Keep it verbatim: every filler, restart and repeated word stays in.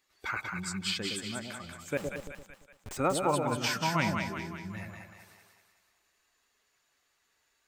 patterns and shapes and that kind of thing. So that's what I'm going to try and do